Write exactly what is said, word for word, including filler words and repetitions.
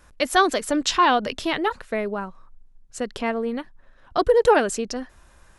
"It sounds like some child that can't knock very well," said Catalina. "Open the door, Lisita."